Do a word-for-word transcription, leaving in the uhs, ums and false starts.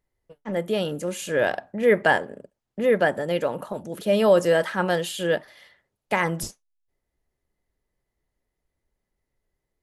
看的电影就是日本日本的那种恐怖片，因为我觉得他们是感